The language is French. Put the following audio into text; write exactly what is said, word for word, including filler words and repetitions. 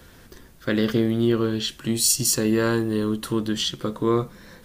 Fallait réunir, euh, je sais plus, six Saiyans autour de je sais pas quoi.